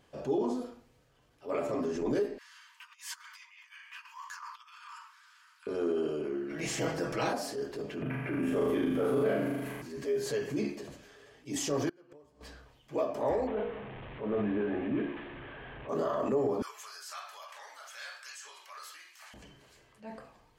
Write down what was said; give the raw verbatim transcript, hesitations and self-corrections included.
La pause, avant la fin de la journée, euh, les chiens de place, tous les sentiers de place horaire, ils étaient sept huit, ils se changeaient de poste pour apprendre pendant des années minutes. On a un nombre de on faisait ça pour apprendre à faire des choses par la suite. D'accord.